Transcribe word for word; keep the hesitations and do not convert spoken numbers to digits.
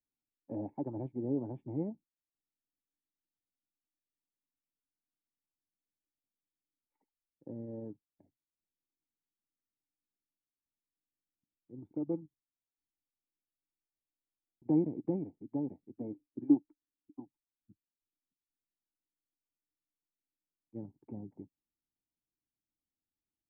آه، حاجة ملهاش بداية وملهاش نهاية. آه، المستقبل. الدايرة الدايرة الدايرة الدايرة اللوب. اللوب. جامد جامد جدا.